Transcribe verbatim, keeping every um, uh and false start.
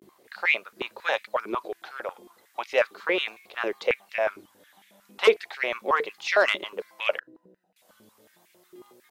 cream, but be quick or the milk will curdle. Once you have cream, you can either take, um, take the cream or you can churn it into butter.